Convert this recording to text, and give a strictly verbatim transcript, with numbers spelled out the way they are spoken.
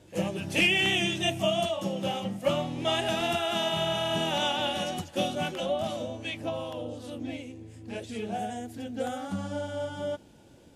And the tears they fall down from my eyes, 'cause I know because of me that you'll have to die.